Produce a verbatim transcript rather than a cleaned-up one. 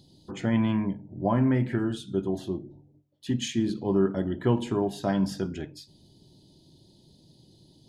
training winemakers, but also teaches other agricultural science subjects.